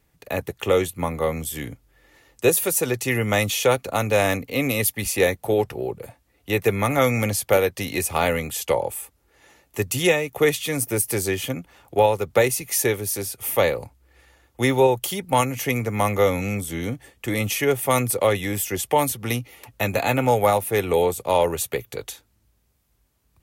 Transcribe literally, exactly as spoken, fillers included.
at the closed Mangaung Zoo. This facility remains shut under an N S P C A court order, yet the Mangaung municipality is hiring staff. The D A questions this decision while the basic services fail. We will keep monitoring the Mangaung Zoo to ensure funds are used responsibly and the animal welfare laws are respected.